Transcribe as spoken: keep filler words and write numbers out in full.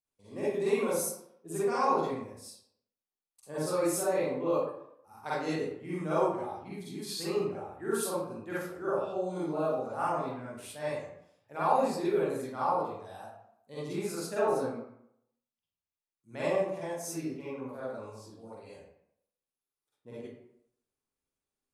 And Nicodemus is acknowledging this. And so he's saying, look, I get it. You know God. You've, you've seen God. You're something different. You're a whole new level that I don't even understand. And all he's doing is acknowledging that. And Jesus tells him, man can't see the kingdom of heaven unless he's born again.